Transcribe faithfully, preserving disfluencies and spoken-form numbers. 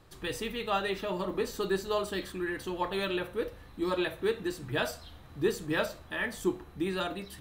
specific adesha for bis, so this is also excluded. So what you are left with? You are left with this bhyas, this bhyas and sup. These are the